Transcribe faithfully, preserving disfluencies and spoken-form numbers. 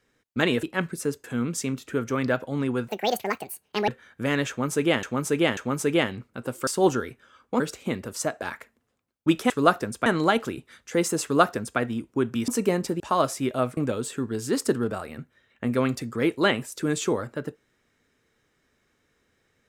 Many of the Empress's plume seemed to have joined up only with the greatest reluctance, and would vanish once again, once again, once again, at the first soldiery, one first hint of setback. We can reluctance by and likely trace this reluctance by the would-be once again to the policy of those who resisted rebellion, and going to great lengths to ensure that the